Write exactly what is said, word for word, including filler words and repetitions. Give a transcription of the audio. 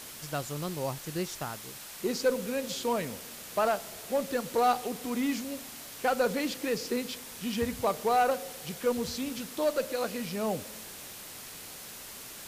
da zona norte do estado. Esse era o grande sonho, para contemplar o turismo cada vez crescente de Jericoacoara, de Camusim, de toda aquela região.